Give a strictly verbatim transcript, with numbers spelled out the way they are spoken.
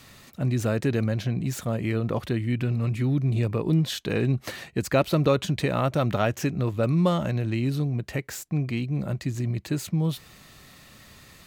an die Seite der Menschen in Israel und auch der Jüdinnen und Juden hier bei uns stellen. Jetzt gab es am Deutschen Theater am dreizehnten November eine Lesung mit Texten gegen Antisemitismus.